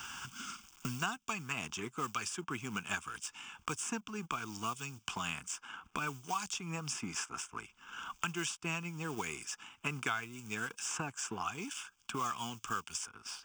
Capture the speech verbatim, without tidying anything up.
Not by magic or by superhuman efforts, but simply by loving plants, by watching them ceaselessly, understanding their ways, and guiding their sex life to our own purposes.